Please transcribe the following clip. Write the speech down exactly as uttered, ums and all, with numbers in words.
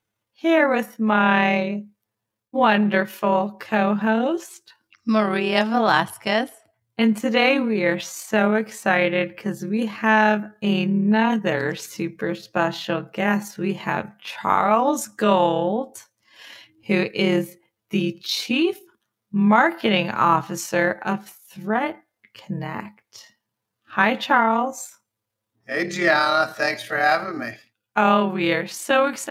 here with my wonderful co-host, Maria Velasquez. And today we are so excited because we have another super special guest. We have Charles Gold, who is the Chief Marketing Officer of Threat Connect. Hi, Charles. Hey, Gianna. Thanks for having me. Oh, we are so excited.